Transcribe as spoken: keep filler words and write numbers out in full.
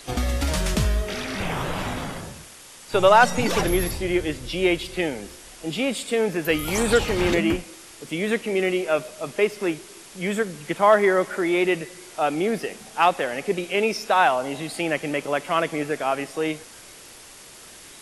So the last piece of the Music Studio is G H Tunes. And G H Tunes is a user community. It's a user community of, of basically user Guitar Hero created uh, music out there. And it could be any style. And as you've seen, I can make electronic music, obviously.